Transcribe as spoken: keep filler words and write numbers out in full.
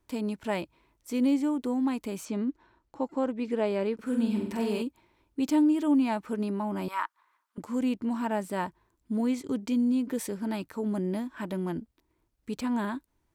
मायथाइनिफ्राय जिनैजौ the' मायथाइसिम ख'खर बिग्रायारिफोरनि हेंथायै बिथांनि रौनियाफोरनि मावनाया घुरिद महाराजा मुइज उद दीननि गोसो होनायखौ मोननो हादोंमोन। बिथाङा